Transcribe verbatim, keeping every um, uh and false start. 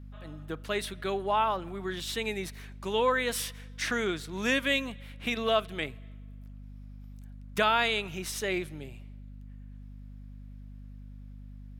and the place would go wild, and we were just singing these glorious truths. Living, he loved me. Dying, he saved me.